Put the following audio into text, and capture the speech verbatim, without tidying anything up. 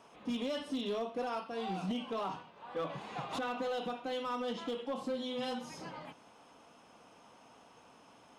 ty věci, jo, která tady vznikla. Jo. Přátelé, pak tady máme ještě poslední věc.